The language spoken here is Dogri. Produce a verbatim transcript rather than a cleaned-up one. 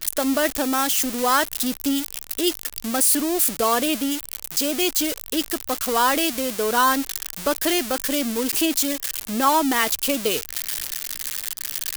सितंबर थमां शुरुआत कीती इक मसरूफ दौरे दी, जेह्दे च इक पखवाड़े दे दौरान बक्खरे बक्खरे मुल्खें च नौ मैच खेढे।